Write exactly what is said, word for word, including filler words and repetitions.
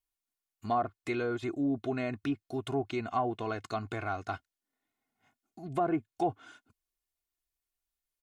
Martti löysi uupuneen pikkutrukin autoletkan perältä. Varikko!